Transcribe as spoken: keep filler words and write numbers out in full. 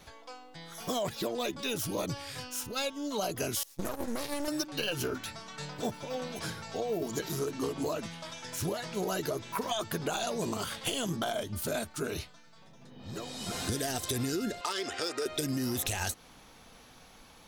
Oh, you'll like this one. Sweating like a snowman in the desert. Oh, oh, this is a good one. Sweating like a crocodile in a handbag factory. No. Good afternoon. I'm Herbert the Newscast.